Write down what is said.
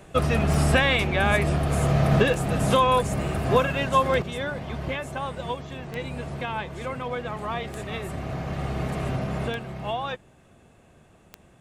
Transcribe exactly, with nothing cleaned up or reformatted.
Looks insane, guys. This, so what it is over here, you can't tell if the ocean is hitting the sky. We don't know where the horizon is. So all